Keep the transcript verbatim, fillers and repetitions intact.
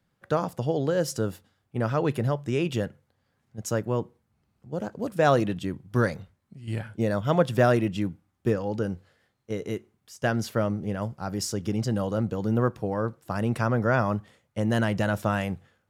off the whole list of, you know, how we can help the agent. And it's like, well, what what value did you bring? Yeah. You know, how much value did you build? And it, it stems from, you know, obviously getting to know them, building the rapport, finding common ground, and then identifying